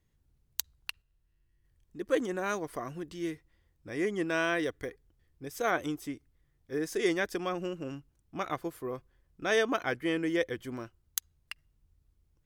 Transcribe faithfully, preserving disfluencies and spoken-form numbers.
Nnipa nyinaa wɔ fahodie, na yɛn nyinaa yɛ pɛ. Ne saa nti, ɛsɛ sɛ yɛnya tema honhom ma afoforɔ, na yɛma adwene no yɛ adwuma.